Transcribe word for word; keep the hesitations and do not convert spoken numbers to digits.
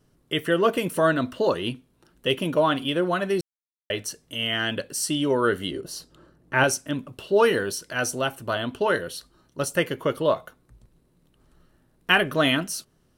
If you're looking for an employee, they can go on either one of these sites and see your reviews as employers as left by employers. Let's take a quick look. At a glance,